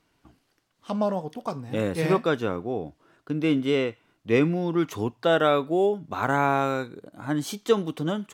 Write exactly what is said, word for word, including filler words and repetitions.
한마루하고 똑같네. 예, 새벽까지 예. 하고 근데 이제 뇌물을 줬다라고 말한 시점부터는